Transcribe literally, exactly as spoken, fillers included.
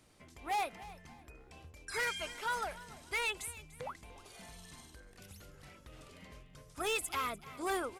Red! Perfect color! Thanks! Please add blue!